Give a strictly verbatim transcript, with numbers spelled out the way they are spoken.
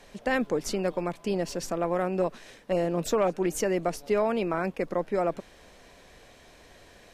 Il tempo, il sindaco Martinez sta lavorando eh, non solo alla pulizia dei bastioni ma anche proprio alla